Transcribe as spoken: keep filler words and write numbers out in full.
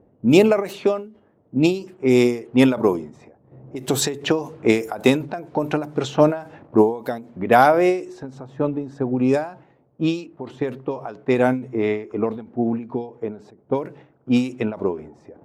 ni en la región ni, eh, ni en la provincia. Estos hechos eh, atentan contra las personas, provocan grave sensación de inseguridad y, por cierto, alteran eh, el orden público en el sector y en la provincia.